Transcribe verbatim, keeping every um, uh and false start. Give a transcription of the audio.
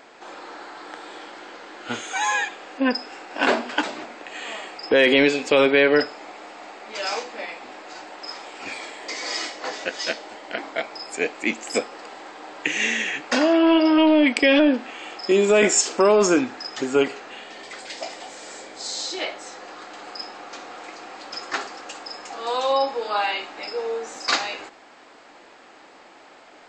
Babe, give me some toilet paper. Yeah, okay. He's like, oh my god. He's like frozen. He's like, shit. Oh boy. There goes my